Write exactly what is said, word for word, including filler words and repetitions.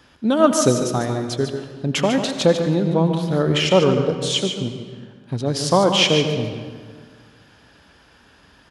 "Nonsense," I answered, and tried to check the involuntary shuddering that shook me, as I saw it shaking.